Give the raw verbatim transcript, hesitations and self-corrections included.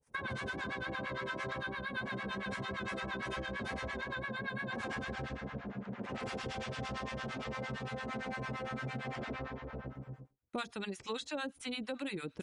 Poštovani slušalci, dobro jutro.